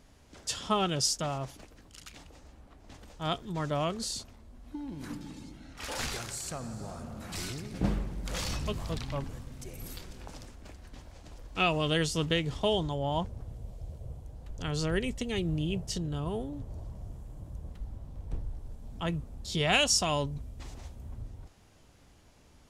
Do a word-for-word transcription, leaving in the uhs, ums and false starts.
ton of stuff. Uh, more dogs. Hmm. Does someone poke, poke, poke. Oh, well, there's the big hole in the wall. Now, is there anything I need to know? I guess I'll